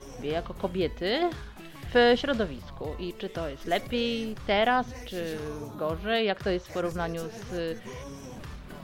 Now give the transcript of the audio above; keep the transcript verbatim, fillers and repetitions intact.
jako kobiety w środowisku i czy to jest lepiej teraz, czy gorzej, jak to jest w porównaniu z